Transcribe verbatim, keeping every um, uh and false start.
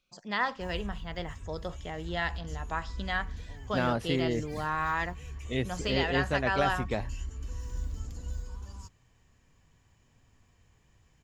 Nada que ver, imagínate las fotos que había en la página con No, lo que era el sí, lugar. No es, sé, le e- habrán esa es la sacado a... clásica.